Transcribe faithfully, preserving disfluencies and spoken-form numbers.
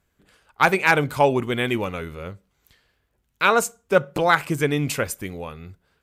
I think Adam Cole would win anyone over. Aleister Black is an interesting one